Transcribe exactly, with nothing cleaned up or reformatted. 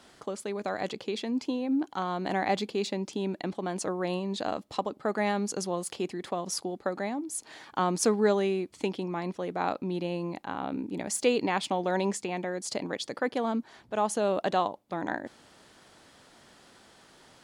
closely with our education team, um, and our education team implements a range of public programs as well as K through twelve school programs. Um, so really thinking mindfully about meeting, um, you know, state, national learning standards to enrich the curriculum, but also adult learners.